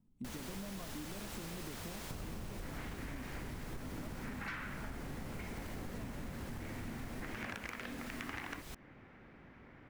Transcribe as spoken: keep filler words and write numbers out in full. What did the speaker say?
ਜਦੋਂ ਮੈਂ ਮੌਜੂਦਾ ਰਸੋਈ ਨੂੰ ਦੇਖਿਆ